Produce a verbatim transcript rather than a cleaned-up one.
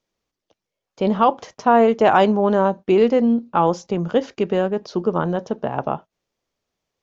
Den Hauptteil der Einwohner bilden aus dem Rifgebirge zugewanderte Berber.